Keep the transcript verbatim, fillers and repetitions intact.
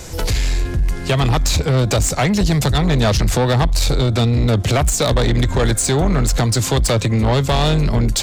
Ja, man hat äh, das eigentlich im vergangenen Jahr schon vorgehabt, äh, dann äh, platzte aber eben die Koalition und es kam zu vorzeitigen Neuwahlen und